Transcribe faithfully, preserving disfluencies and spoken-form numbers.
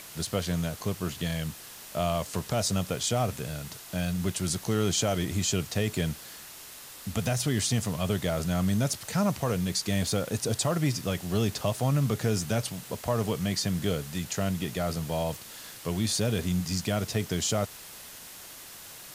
especially in that Clippers game, uh, for passing up that shot at the end, and which was a clearly shot he, he should have taken. But that's what you're seeing from other guys now. I mean, that's kind of part of Nick's game. So it's it's hard to be like really tough on him because that's a part of what makes him good. The trying to get guys involved. But we've said it. He, he's got to take those shots.